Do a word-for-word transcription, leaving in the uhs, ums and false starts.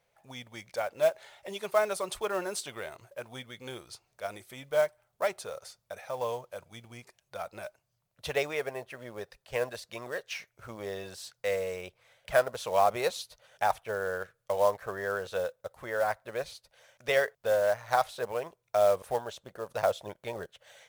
weed week dot net, and you can find us on Twitter and Instagram at Weed Week News. Got any feedback? Write to us at hello at weed week dot net. Today we have an interview with Candace Gingrich, who is a cannabis lobbyist after a long career as a, a queer activist. They're the half-sibling of former Speaker of the House Newt Gingrich.